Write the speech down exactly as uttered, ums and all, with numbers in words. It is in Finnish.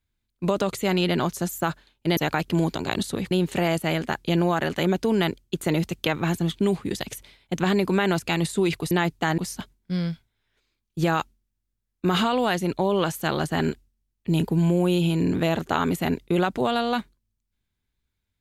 botoksia niiden otsassa ja ne ja kaikki muut on käynyt suihkussa niin freeseiltä ja nuorilta. Ja mä tunnen itseni yhtäkkiä vähän semmoista nuhjuseksi. Että vähän niin kuin mä en olisi käynyt suihkussa näyttää nuhjussa. Mm. Ja mä haluaisin olla sellaisen niin kuin muihin vertaamisen yläpuolella.